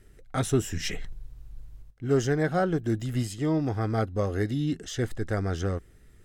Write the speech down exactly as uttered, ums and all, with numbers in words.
À ce sujet, le général de division Mohammad Bagheri, chef d'état-major